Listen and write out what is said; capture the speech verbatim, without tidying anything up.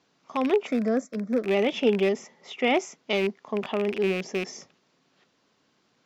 Common triggers include weather changes, stress, and concurrent illnesses.